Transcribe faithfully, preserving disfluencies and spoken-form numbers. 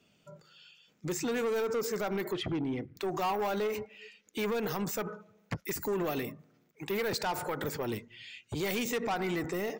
बिस्लरी वगैरह तो उसके सामने कुछ भी नहीं है। तो गांव वाले, इवन हम सब स्कूल वाले, ठीक है ना, स्टाफ क्वार्टर्स वाले, यहीं से पानी लेते हैं